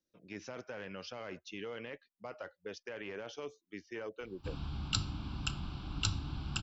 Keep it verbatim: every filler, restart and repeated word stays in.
gizartearen osagai txiroenek batak besteari erasoz bizirauten dute.